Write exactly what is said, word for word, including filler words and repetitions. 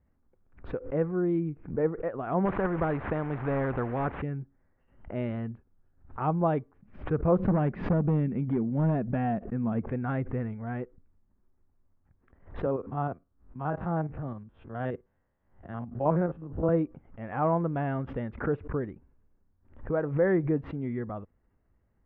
So every, every like almost everybody's family's there. They're watching, and I'm like supposed to like sub in and get one at bat in like the ninth inning, right? So my my time comes, right? And I'm walking up to the plate, and out on the mound stands Chris Pretty, who had a very good senior year, by the way.